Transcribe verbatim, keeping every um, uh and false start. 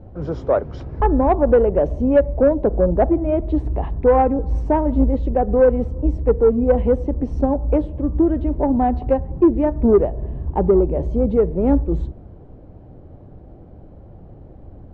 históricos. A nova delegacia conta com gabinetes, cartório, sala de investigadores, inspetoria, recepção, estrutura de informática e viatura. A delegacia de eventos